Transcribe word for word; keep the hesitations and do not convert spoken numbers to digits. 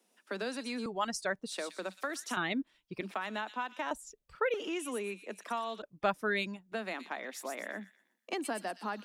For those of you who want to start the show for the first time, you can find that podcast pretty easily. It's called Buffering the Vampire Slayer. Inside that podcast